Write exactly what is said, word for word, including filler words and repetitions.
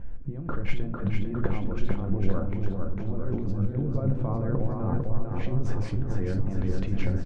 The young Christian had indeed accomplished his work, whether he was knew by the Father or not, she was his superior and his teacher.